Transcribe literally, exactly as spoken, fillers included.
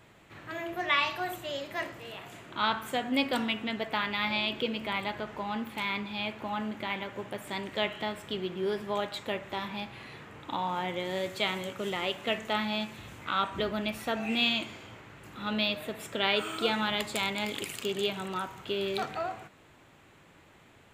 हम उनको लाइक और शेयर करते हैं। आप सब ने कमेंट में बताना है कि मिकायला का कौन फ़ैन है, कौन मिकायला को पसंद करता है, उसकी वीडियोस वॉच करता है और चैनल को लाइक करता है। आप लोगों ने सब ने हमें सब्सक्राइब किया हमारा चैनल, इसके लिए हम आपके